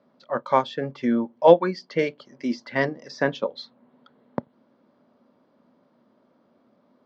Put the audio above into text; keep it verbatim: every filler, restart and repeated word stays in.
are cautioned to always take these ten essentials.